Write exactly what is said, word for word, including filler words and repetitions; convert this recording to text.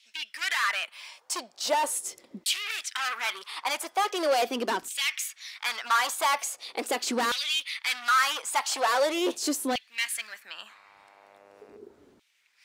Be good at it. To just do it already. And it's affecting the way I think about sex, and my sex, and sexuality, and my sexuality. It's just like messing with me.